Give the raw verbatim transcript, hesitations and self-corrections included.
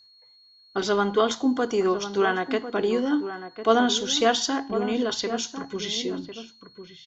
Els eventuals competidors durant aquest període poden associar-se i unir les seves proposicions.